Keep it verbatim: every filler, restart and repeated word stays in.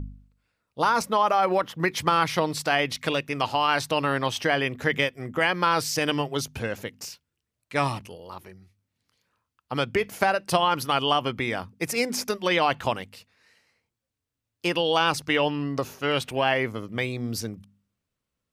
Last night I watched Mitch Marsh on stage collecting the highest honour in Australian cricket, and Grandma's sentiment was perfect. God love him. I'm a bit fat at times and I love a beer. It's instantly iconic. It'll last beyond the first wave of memes and